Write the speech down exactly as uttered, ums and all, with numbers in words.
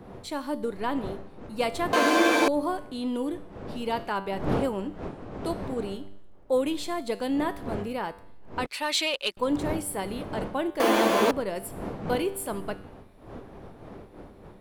शाह दुर्रानी याच्याकडून कोह-ई-नूर हिरा ताब्यात घेऊन तो पुरी, ओडिशा जगन्नाथ मंदिरात अठराशे एकोणचाळीस साली अर्पण करण्याबरोबरच बरीच संपत्ती